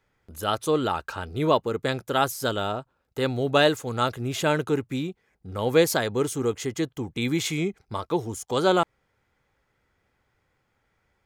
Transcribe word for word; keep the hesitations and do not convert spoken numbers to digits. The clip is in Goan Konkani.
जाचो लाखांनी वापरप्यांक त्रास जाला ते मोबायल फोनाक निशाण करपी नवे सायबर सुरक्षेचे तूटीविशीं म्हाका हुसको जाला.